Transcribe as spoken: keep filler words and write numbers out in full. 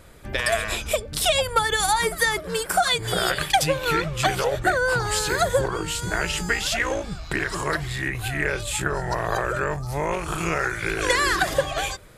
کی ما رو آزاد میکنی؟ وقتی که جناب کوسه گرسنش بشه و بخواد یکی از شما رو بخوره. نه